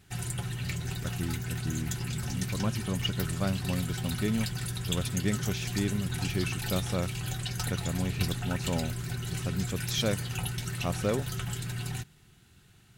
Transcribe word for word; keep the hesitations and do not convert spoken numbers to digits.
takiej, takiej informacji, którą przekazywałem w moim wystąpieniu, że właśnie większość firm w dzisiejszych czasach reklamuje się za pomocą zasadniczo trzech haseł.